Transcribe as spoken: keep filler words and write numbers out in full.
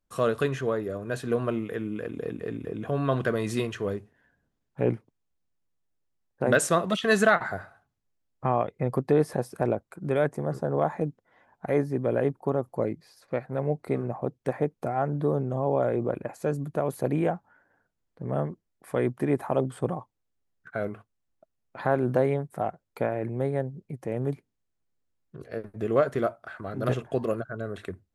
خارقين شويه، او الناس اللي هم ال- ال- ال- ال- اللي هم متميزين شويه. حلو. طيب. بس ما نقدرش نزرعها. اه يعني كنت لسه هسألك دلوقتي، مثلا واحد عايز يبقى لعيب كرة كويس، فاحنا ممكن مم. نحط حتة عنده ان هو يبقى الاحساس بتاعه سريع، تمام، فيبتدي يتحرك بسرعة. حلو. هل ده ينفع كعلميا يتعمل؟ دلوقتي لا، ما عندناش ده القدره ان احنا نعمل كده.